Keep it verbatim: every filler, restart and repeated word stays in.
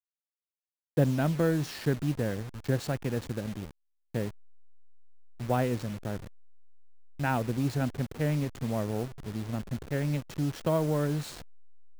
the numbers should be there just like it is for the N B A. Okay, why isn't it private? Now, the reason I'm comparing it to Marvel, the reason I'm comparing it to Star Wars,